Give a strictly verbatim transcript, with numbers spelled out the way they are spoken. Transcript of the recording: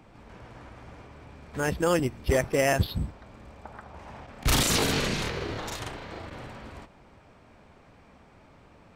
Nice knowing you, jackass.